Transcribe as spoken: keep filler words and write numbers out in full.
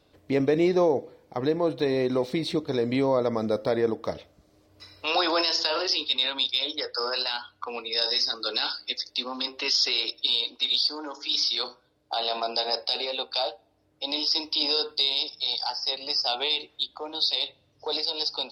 Bienvenido, hablemos del oficio que le envió a la mandataria local. Muy buenas tardes, ingeniero Miguel, y a toda la comunidad de Sandoná. Efectivamente se eh, dirigió un oficio a la mandataria local en el sentido de eh, hacerle saber y conocer cuáles son las condiciones